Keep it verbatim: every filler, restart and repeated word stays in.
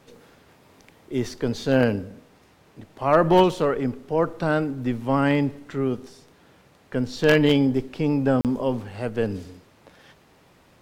is concerned. The parables are important divine truths concerning the kingdom of heaven.